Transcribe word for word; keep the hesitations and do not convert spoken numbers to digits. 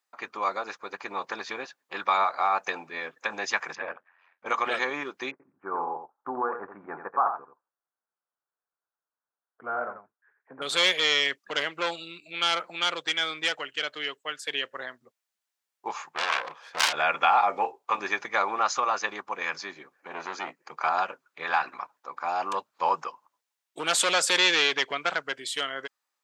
que tú hagas después de que no te lesiones, él va a tener tendencia a crecer. Pero con claro. el heavy duty yo tuve el siguiente paso. Claro. Entonces, eh, por ejemplo, un, una, una rutina de un día cualquiera tuyo, ¿cuál sería, por ejemplo? Uf, no, o sea, la verdad, hago, con decirte que hago una sola serie por ejercicio, pero eso sí, tocar el alma, tocarlo todo. ¿Una sola serie de, de cuántas repeticiones?